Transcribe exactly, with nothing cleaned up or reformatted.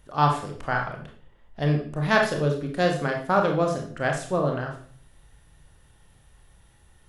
awfully proud, and perhaps it was because my father wasn't dressed well enough.